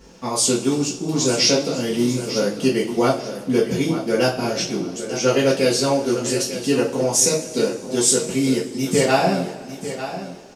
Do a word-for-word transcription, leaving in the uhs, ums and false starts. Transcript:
En ce douze août, j'achète un livre québécois, Le prix de la page douze. J'aurai l'occasion de vous expliquer le concept de ce prix littéraire.